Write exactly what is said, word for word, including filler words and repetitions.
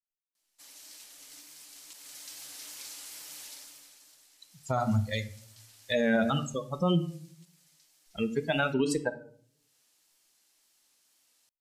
فاهمك ايوه. آه انا صراحة الفكرة ان انا دروسي كانت